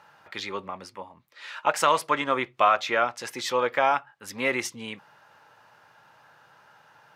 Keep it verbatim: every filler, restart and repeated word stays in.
aký život máme s Bohom. Ak sa Hospodinovi páčia cesty človeka, zmieri s ním.